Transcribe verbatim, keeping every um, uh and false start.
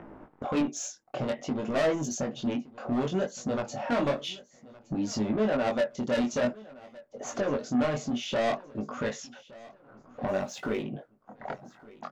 points connected with lines, essentially coordinates. No matter how much we zoom in on our vector data, it still looks nice and sharp and crisp on our screen.